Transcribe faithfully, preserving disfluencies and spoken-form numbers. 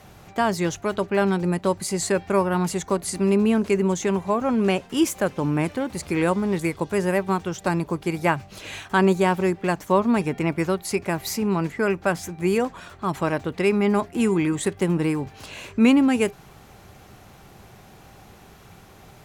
Κοιτάζει ως πρώτο πλάνο αντιμετώπισης πρόγραμμα συσκότησης μνημείων και δημοσίων χώρων με ίστατο μέτρο τις κυλιόμενες διακοπές ρεύματος στα νοικοκυριά. Ανοίγει αύριο η πλατφόρμα για την επιδότηση καυσίμων Fuel Pass δύο, αφορά το τρίμηνο Ιουλίου-Σεπτεμβρίου. Μήνυμα για